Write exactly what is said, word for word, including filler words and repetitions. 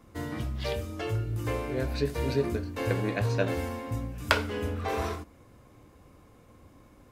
Ja, voorzichtig, voorzichtig. Ik heb het nu echt zelf.